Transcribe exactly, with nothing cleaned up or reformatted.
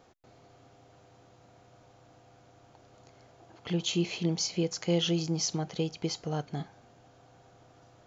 включи фильм светская жизнь смотреть бесплатно